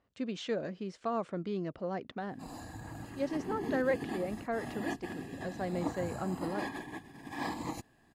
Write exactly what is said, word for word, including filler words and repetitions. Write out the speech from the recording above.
To be sure, he is far from being a polite man, yet is not directly and characteristically, as I may say, unpolite.